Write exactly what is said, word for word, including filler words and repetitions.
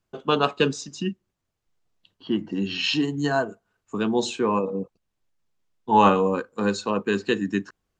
Batman Arkham City, qui était génial, vraiment sur, heu ouais, ouais, ouais, sur la P S quatre, il était tr